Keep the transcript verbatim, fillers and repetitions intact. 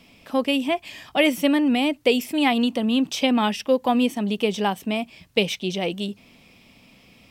हो गई है और इस ज़िमन में तेईसवीं आईनी तरमीम छः मार्च को कौमी असम्बली के इजलास में पेश की जाएगी।